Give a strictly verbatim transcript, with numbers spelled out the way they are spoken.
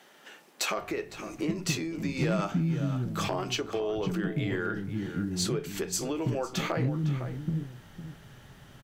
tuck it into the uh, concha bowl of your ear so it fits a little more tight.